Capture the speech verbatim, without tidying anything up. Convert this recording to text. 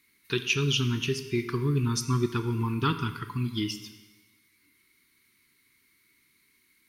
Тотчас же начать переговоры на основе того мандата, как он есть.